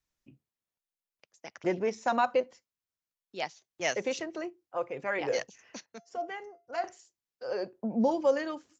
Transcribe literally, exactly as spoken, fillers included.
Exactly. Did we sum up it? Yes. Yes. Efficiently? Okay, very yes. good. Yes. So then let's uh, move a little